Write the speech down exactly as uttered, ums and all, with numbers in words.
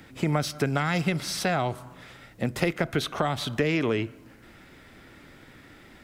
He must deny himself and take up his cross daily